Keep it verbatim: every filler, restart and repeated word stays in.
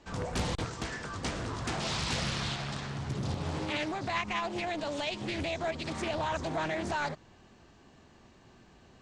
And we're back out here in the Lakeview neighborhood. You can see a lot of the runners are